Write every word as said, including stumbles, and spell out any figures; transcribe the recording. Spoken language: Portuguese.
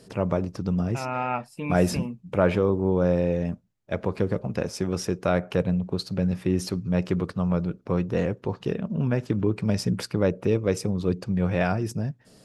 trabalho e tudo mais. Ah, sim, Mas sim. para jogo é, é porque o que acontece? Se você tá querendo custo-benefício, o MacBook não é uma boa ideia, porque um MacBook mais simples que vai ter vai ser uns oito mil reais, né?